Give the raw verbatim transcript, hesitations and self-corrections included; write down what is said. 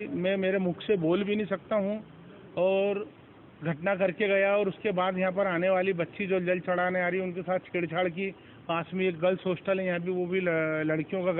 मैं मेरे मुख से बोल भी नहीं सकता हूँ और घटना करके गया और उसके बाद यहाँ पर आने वाली बच्ची जो जल चढ़ाने आ रही है उनके साथ छेड़छाड़ की। पास में एक गर्ल्स हॉस्टल है, यहाँ भी वो भी लड़कियों का